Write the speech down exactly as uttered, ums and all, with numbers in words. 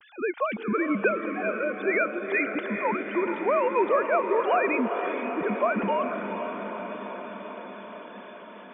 they find somebody who doesn't have that, so they got the safety component to it as well. Those are outdoor lighting. You can find them on